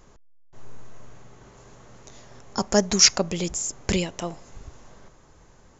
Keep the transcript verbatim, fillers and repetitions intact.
а подушка блядь спрятал